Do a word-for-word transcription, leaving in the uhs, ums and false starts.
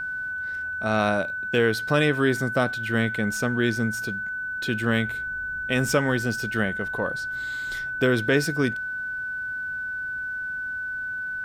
Uh, there's plenty of reasons not to drink, and some reasons to to drink, and some reasons to drink, of course. There's basically